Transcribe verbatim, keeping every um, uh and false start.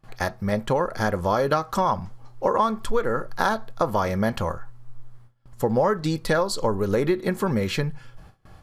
at mentor at avaya dot com or on Twitter at avaya mentor. For more details or related information,